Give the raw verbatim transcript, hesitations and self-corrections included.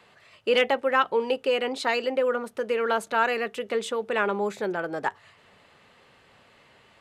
ഇരട്ടപ്പുഴ ഉണ്ണിക്കേരൻ ശൈലന്റെ ഉടമസ്ഥതയിലുള്ള star electrical ഷോപ്പിലാണ് മോഷണം നടന്നത്.